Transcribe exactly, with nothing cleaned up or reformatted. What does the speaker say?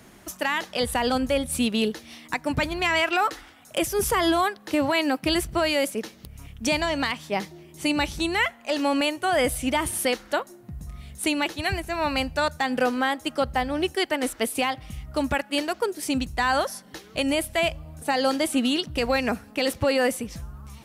Mostrar el Salón del Civil. Acompáñenme a verlo. Es un salón que, bueno, ¿qué les puedo yo decir? Lleno de magia. ¿Se imagina el momento de decir acepto? ¿Se imaginan ese momento tan romántico, tan único y tan especial compartiendo con tus invitados en este Salón de Civil? Que bueno, ¿qué les puedo yo decir?